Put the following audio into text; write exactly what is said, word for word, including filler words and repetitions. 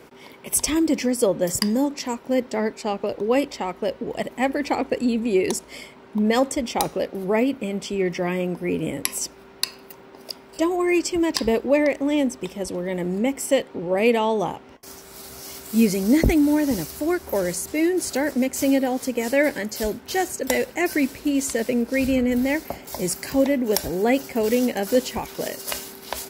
It's time to drizzle this milk chocolate, dark chocolate, white chocolate, whatever chocolate you've used, melted chocolate right into your dry ingredients. Don't worry too much about where it lands because we're going to mix it right all up. Using nothing more than a fork or a spoon, start mixing it all together until just about every piece of ingredient in there is coated with a light coating of the chocolate.